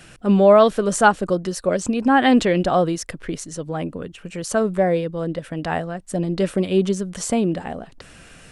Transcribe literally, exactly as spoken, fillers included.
A moral philosophical discourse need not enter into all these caprices of language, which are so variable in different dialects and in different ages of the same dialect.